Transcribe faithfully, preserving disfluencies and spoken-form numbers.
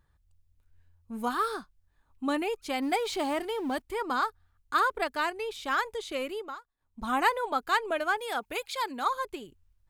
વાહ! મને ચેન્નઈ શહેરની મધ્યમાં આ પ્રકારની શાંત શેરીમાં ભાડાનું મકાન મળવાની અપેક્ષા નહોતી.